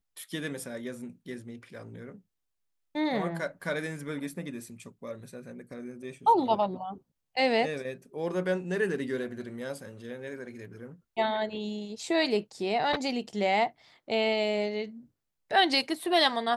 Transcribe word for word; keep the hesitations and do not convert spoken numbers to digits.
Türkiye'de mesela yazın gezmeyi planlıyorum. Ama Hmm. Ka- Karadeniz bölgesine gidesim çok var. Mesela sen de Karadeniz'de yaşıyorsun Allah biliyorum. Allah. Evet. Evet. Orada ben nereleri görebilirim ya sence? Nerelere gidebilirim? Yani şöyle ki öncelikle eee, öncelikle Sümele